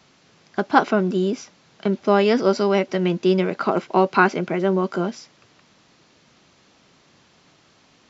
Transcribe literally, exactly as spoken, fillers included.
apart from these employers also will have to maintain a record of all past and present workers